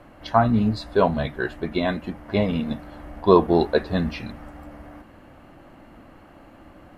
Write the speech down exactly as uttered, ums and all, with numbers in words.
Chinese filmmakers began to gain global attention.